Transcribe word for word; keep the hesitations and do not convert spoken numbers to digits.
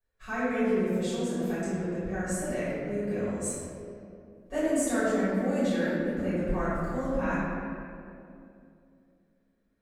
High-ranking officials infected with the parasitic bluegills. Then in Star Trek Voyager, he played the part of Kolopak,